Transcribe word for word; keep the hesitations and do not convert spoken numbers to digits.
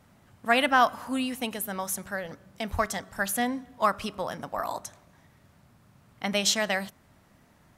Write about who you think is the most important, important person or people in the world. And they share their